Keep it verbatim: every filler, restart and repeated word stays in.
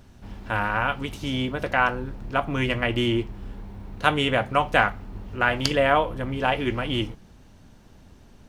หาวิธีมาตรการรับมือยังไงดีถ้ามีแบบนอกจากรายนี้แล้วจะมีรายอื่นมาอีก